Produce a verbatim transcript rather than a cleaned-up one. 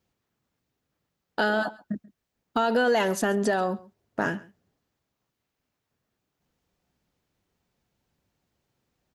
呃，花个两三周吧。